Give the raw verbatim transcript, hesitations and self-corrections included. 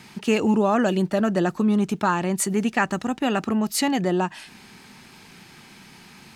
che un ruolo all'interno della Community Parents dedicata proprio alla promozione della